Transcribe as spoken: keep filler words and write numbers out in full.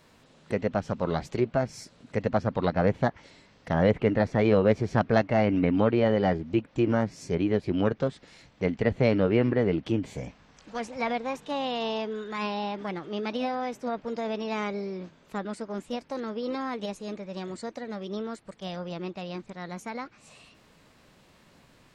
¿Qué te pasa por las tripas? ¿Qué te pasa por la cabeza? Cada vez que entras ahí o ves esa placa en memoria de las víctimas, heridos y muertos del trece de noviembre del quince. Pues la verdad es que, eh, bueno, mi marido estuvo a punto de venir al famoso concierto, no vino, al día siguiente teníamos otro, no vinimos porque obviamente habían cerrado la sala.